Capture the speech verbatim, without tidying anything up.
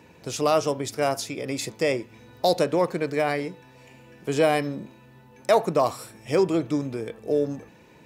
de salarisadministratie en I C T altijd door kunnen draaien. We zijn elke dag heel drukdoende om